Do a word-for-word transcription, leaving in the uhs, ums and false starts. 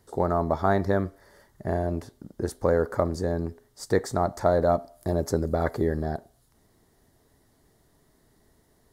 going on behind him, and this player comes in, stick's not tied up, and it's in the back of your net.